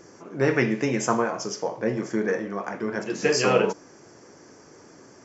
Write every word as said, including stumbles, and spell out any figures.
then when you think it's someone else's fault then you feel that you know I don't have to be so